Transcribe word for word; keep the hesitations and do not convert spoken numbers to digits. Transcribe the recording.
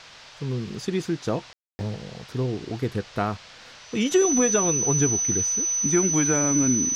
좀 스리슬쩍 어, 들어오게 됐다. 이재용 부회장은 언제 복귀를 했어요? 이재용 부회장은